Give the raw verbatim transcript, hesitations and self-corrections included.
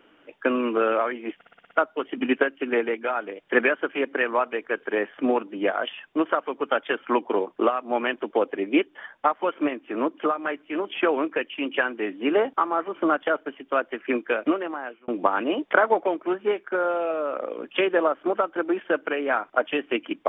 când au existat posibilitățile legale, trebuia să fie preluat de către Smurd Iași. Nu s-a făcut acest lucru la momentul potrivit, a fost menținut, l-am mai ținut și eu încă cinci ani de zile. Am ajuns în această situație, fiindcă nu ne mai ajung banii. Trag o concluzie că cei de la Smurd ar trebui să preia acest echipaj.